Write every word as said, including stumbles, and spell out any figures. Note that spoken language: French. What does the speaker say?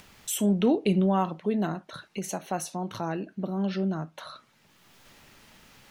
Son dos est noir brunâtre et sa face ventrale brun jaunâtre.